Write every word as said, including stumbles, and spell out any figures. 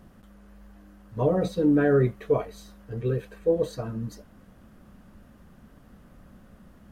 Morrison married twice and left four sons